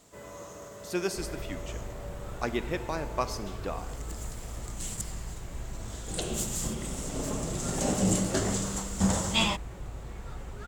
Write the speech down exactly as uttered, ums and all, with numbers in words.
So this is the future. I get hit by a bus and die.